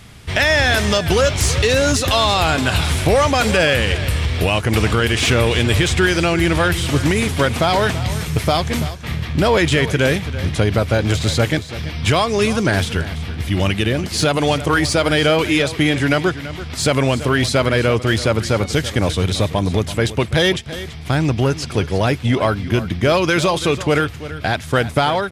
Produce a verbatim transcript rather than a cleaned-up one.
And the Blitz is on for a Monday. Welcome to the greatest show in the history of the known universe with me, Fred Faour, the Falcon. No A J today. I'll tell you about that in just a second. Jong Lee, the Master. If you want to get in, seven one three, seven eight zero, E S P N is your number. seven one three, seven eight zero, three seven seven six. You can also hit us up on the Blitz Facebook page. Find the Blitz, click like. You are good to go. There's also Twitter, at Fred Faour.